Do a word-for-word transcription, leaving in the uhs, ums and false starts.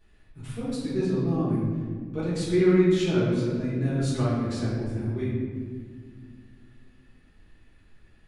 At first it is alarming, but experience shows that they never strike except with their wing.